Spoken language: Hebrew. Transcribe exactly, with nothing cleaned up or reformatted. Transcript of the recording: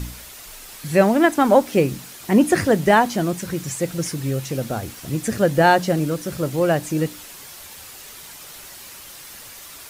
ואומרים לעצמם, אוקיי, אני צריך לדעת שאני לא צריך להתעסק בסוגיות של הבית. אני צריך לדעת שאני לא צריך לבוא להציל את